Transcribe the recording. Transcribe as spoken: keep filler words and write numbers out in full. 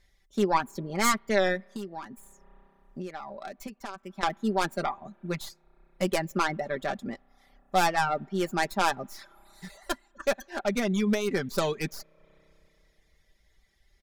He wants to be an actor. He wants, you know, a TikTok account. He wants it all, which against my better judgment. But um, he is my child. Again, you made him, so it's